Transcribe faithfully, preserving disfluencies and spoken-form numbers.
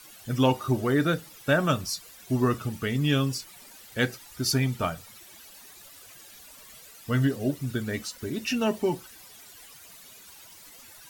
and lock away the demons who were companions at the same time. When we open the next page in our book,